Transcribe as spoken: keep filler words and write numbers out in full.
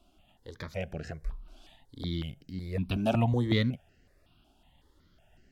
el café, por ejemplo, y, y entenderlo muy bien.